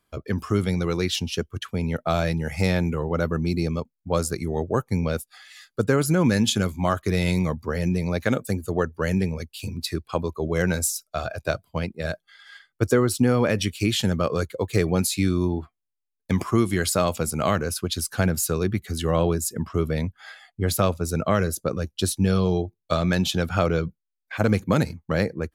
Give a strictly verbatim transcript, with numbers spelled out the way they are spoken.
improving the relationship between your eye and your hand or whatever medium it was that you were working with. But there was no mention of marketing or branding. Like, I don't think the word branding like came to public awareness uh, at that point yet. But there was no education about like, okay, once you improve yourself as an artist, which is kind of silly because you're always improving yourself as an artist, but like just no uh, mention of how to how to make money, right? Like